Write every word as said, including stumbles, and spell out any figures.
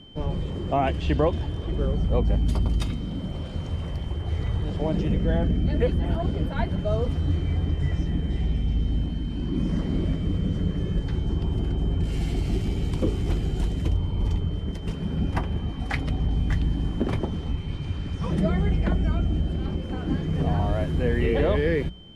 Well, all right, she broke? She broke. Okay. Just want you to grab. And we can look inside the boat. Oh, you already got it on. All right, there you go. Hey.